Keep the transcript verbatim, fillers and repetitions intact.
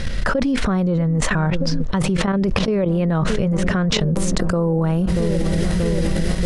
Could he find it in his heart, as he found it clearly enough in his conscience, to go away?